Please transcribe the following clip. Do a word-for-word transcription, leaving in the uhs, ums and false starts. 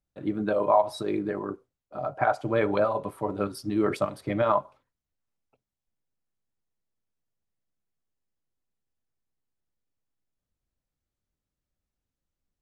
even though obviously they were uh, passed away well before those newer songs came out.